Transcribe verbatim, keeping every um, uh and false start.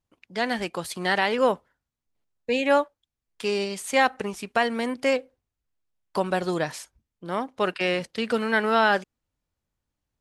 ganas de cocinar algo, pero que sea principalmente con verduras, ¿no? Porque estoy con una nueva